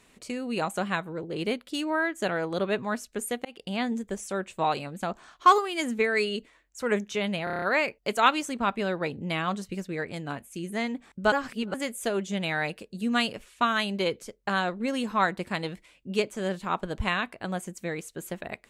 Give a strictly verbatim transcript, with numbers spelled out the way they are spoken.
Two, we also have related keywords that are a little bit more specific, and the search volume. So Halloween is very sort of generic. It's obviously popular right now just because we are in that season, but because it's so generic, you might find it uh, really hard to kind of get to the top of the pack unless it's very specific.